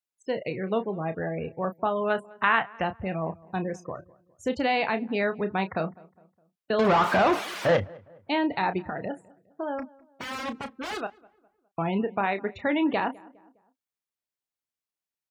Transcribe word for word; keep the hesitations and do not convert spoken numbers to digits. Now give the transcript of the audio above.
sit at your local library or follow us at deathpanel underscore. So today I'm here with my co-host, Phil Rocco. Hey. And Abby Cardis. Hello. And the three of us joined by returning guest,